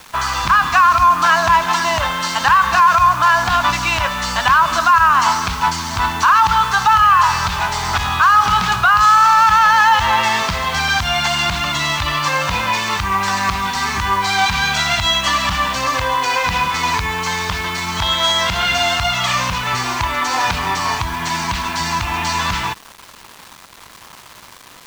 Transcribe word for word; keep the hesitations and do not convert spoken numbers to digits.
I've got all my life to live, and I've got all my love to give, and I'll survive. I will survive. I will survive.